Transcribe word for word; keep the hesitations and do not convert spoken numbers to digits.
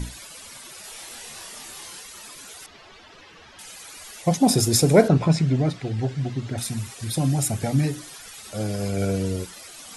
Franchement, ça, ça devrait être un principe de base pour beaucoup, beaucoup de personnes. Comme ça, moi, ça permet euh,